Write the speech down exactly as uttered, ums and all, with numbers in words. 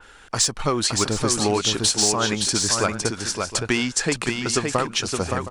I suppose he I would have his lordship's signing to this letter to, this letter to be taken to be as a voucher for him.